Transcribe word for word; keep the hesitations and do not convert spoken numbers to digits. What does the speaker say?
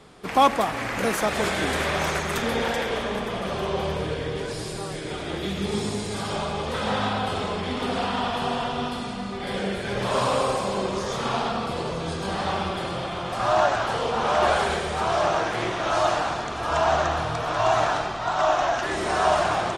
El Papa reza por ti.